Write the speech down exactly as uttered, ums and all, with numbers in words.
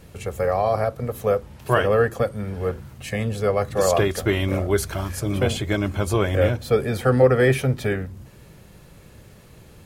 Which if they all happen to flip, right. Hillary Clinton would change the electoral outcome. The states outcome. being yeah. Wisconsin, so, Michigan, and Pennsylvania. Yeah. So is her motivation to